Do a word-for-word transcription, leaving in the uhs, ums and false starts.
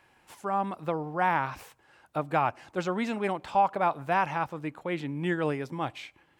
from the wrath of God. There's a reason we don't talk about that half of the equation nearly as much.